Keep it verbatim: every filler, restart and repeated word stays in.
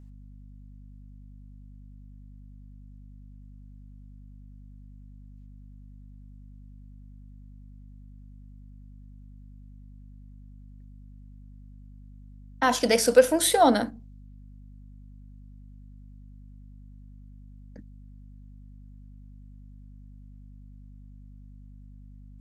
Acho que daí super funciona.